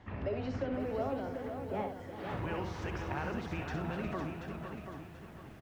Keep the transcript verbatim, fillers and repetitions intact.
Maybe just don't know me well enough. Yes. Will six atoms be too many for...